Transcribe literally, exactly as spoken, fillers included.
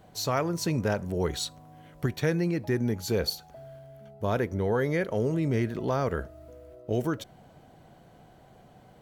silencing that voice, pretending it didn't exist. But ignoring it only made it louder. Over time,